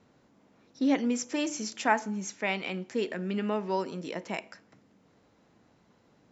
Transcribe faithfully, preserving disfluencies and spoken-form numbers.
he had misplaced his trust in his friend and played a minimal role in the attack